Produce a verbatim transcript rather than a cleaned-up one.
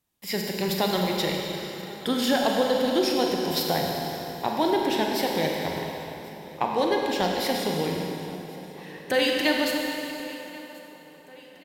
з таким станом речей. Тут же або не придушувати повстання, або не пишатися предками, або не пишатися собою. Та й треба